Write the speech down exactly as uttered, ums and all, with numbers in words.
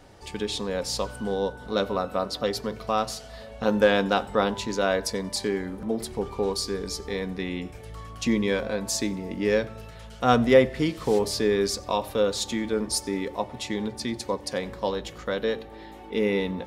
traditionally a sophomore level advanced placement class, and then that branches out into multiple courses in the junior and senior year. Um, the A P courses offer students the opportunity to obtain college credit in